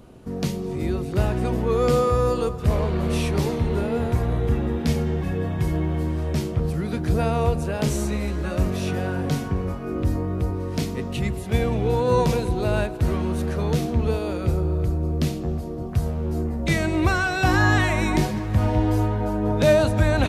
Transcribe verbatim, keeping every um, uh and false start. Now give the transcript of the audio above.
Feels like the world upon my shoulder. Through the clouds I see love shine. It keeps me warm as life grows colder. In my life there's been